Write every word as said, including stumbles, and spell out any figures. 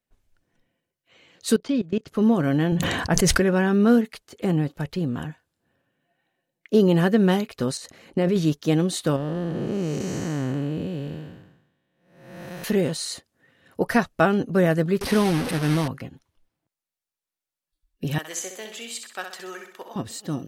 Så tidigt på morgonen att det skulle vara mörkt ännu ett par timmar. Ingen hade märkt oss när vi gick genom stan. Frös och kappan började bli trång över magen. Vi hade sett en rysk patrull på avstånd.